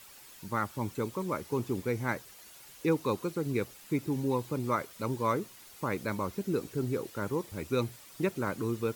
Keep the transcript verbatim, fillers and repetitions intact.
và phòng chống các loại côn trùng gây hại. Yêu cầu các doanh nghiệp khi thu mua phân loại, đóng gói phải đảm bảo chất lượng thương hiệu cà rốt Hải Dương, nhất là đối với